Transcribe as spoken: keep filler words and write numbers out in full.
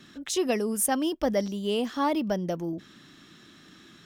ಪಕ್ಷಿಗಳು ಸಮೀಪದಲ್ಲಿಯೇ ಹಾರಿ ಬಂದವು.